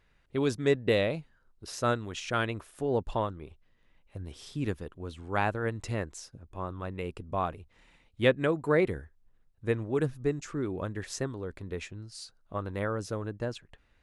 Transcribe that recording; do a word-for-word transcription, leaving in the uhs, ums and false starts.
It was midday, the sun was shining full upon me, and the heat of it was rather intense upon my naked body, yet no greater than would have been true under similar conditions on an Arizona desert.